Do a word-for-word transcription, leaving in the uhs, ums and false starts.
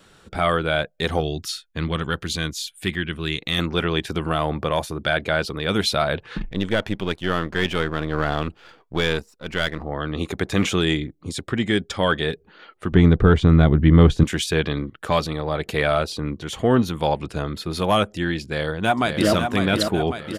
the power that it holds and what it represents figuratively and literally to the realm, but also the bad guys on the other side. And you've got people like Euron Greyjoy running around with a dragon horn, and he could potentially, he's a pretty good target for being the person that would be most interested in causing a lot of chaos, and there's horns involved with him, so there's a lot of theories there, and that might be yeah, something that might, that's yeah, cool. That